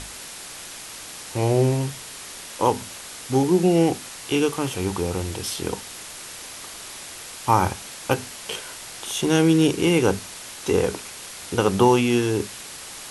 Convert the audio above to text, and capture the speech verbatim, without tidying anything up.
おー、あ、僕も映画鑑賞よくやるんですよ。はい。あ、ちなみに映画って、なんかどういう